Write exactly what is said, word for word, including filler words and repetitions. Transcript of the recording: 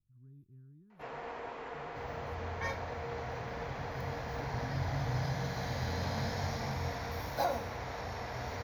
gray areas.